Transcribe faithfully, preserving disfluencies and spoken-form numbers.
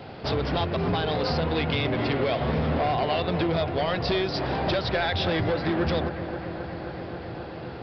So it's not the final assembly game, if you will. Uh, a lot of them do have warranties. Jessica actually was the original